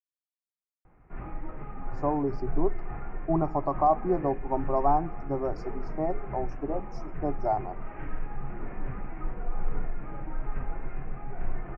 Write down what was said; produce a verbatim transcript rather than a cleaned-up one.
Sol·licitud una fotocòpia del comprovant d'haver satisfet els drets d'examen.